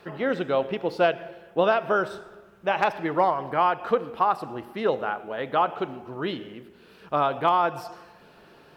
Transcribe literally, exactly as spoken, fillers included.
Years ago, people said, well, that verse, that has to be wrong. God couldn't possibly feel that way. God couldn't grieve. Uh, God's